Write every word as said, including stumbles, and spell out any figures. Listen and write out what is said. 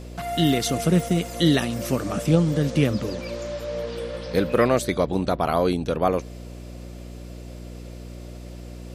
les ofrece la información del tiempo. El pronóstico apunta para hoy intervalos